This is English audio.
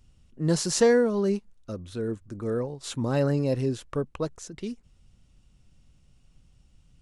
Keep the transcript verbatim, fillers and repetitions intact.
"Necessarily," observed the girl, smiling at his perplexity.